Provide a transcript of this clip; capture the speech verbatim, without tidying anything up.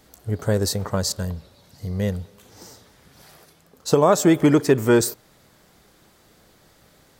We pray this in Christ's name. Amen. So last week we looked at verse